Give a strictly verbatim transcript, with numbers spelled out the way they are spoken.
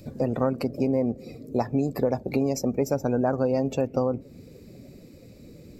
el rol que tienen las micro, las pequeñas empresas a lo largo y ancho de todo el